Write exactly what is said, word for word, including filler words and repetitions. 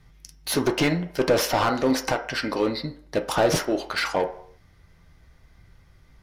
Zu Beginn wird aus verhandlungstaktischen Gründen der Preis hochgeschraubt.